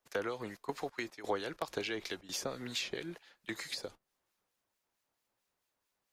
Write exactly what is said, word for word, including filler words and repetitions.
C'est alors une copropriété royale partagée avec l'abbaye Saint-Michel de Cuxa.